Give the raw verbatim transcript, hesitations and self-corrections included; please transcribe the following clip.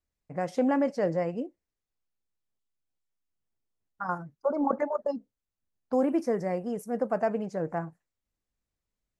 देखा, शिमला मिर्च चल जाएगी। हाँ, थोड़ी मोटे मोटे। तोरी भी चल जाएगी, इसमें तो पता भी नहीं चलता।